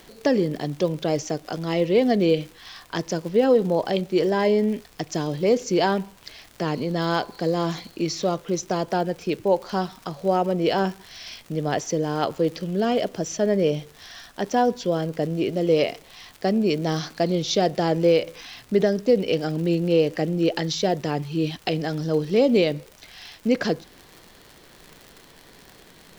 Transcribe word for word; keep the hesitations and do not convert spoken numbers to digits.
talin an tong trai sak angai reng ani achak viau emo ain ti lain achaw hle si a tan ina kala Isua Krista ta na thi po kha a huam ani a nima sela voithum lai a phasan ani achaw chuan kan ni na le kan ni na kanin sha dan le midang ten eng ang mi nge kan ni an sha dan hi ain ang hlo hle ni ni khat